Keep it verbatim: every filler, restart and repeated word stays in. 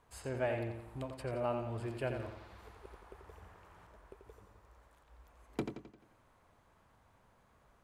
surveying nocturnal animals in general.